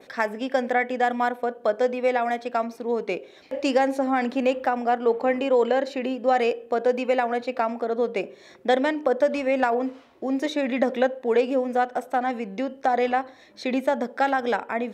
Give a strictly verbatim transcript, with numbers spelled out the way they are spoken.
खाजगी कंत्राटीदार मार्फत पतदिवे लावण्याचे काम सुरू होते। तिघांसह आणखीन एक कामगार लोखंडी रोलर शिडीद्वारे पतदिवे लावण्याचे काम करत होते। दरम्यान पतदिवे लावून उंच शिडी ढकलत पुढे घेऊन जात असताना विद्युत तारेला शिडीचा धक्का लागला आणि